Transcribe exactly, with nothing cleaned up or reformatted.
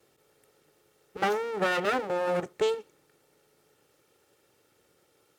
Mangalamurthy.